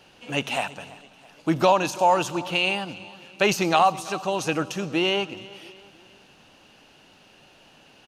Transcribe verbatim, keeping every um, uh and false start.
make happen. We've gone as far as we can, facing obstacles that are too big.